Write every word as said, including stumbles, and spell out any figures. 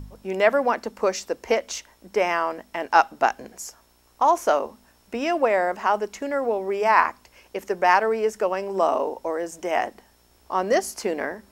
You never want to push the pitch, down, and up buttons. Also, be aware of how the tuner will react if the battery is going low or is dead. On this tuner,